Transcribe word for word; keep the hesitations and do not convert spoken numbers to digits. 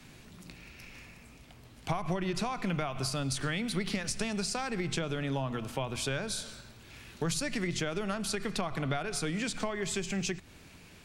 Pop, what are you talking about? The son screams. We can't stand the sight of each other any longer, the father says. We're sick of each other, and I'm sick of talking about it, so you just call your sister and she